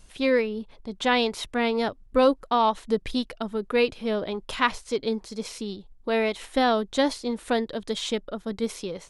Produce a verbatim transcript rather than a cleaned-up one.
fury, the giant sprang up, broke off the peak of a great hill, and cast it into the sea, where it fell just in front of the ship of Odysseus.